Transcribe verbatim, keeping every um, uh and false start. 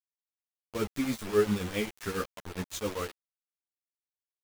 but these were in the nature of insulation.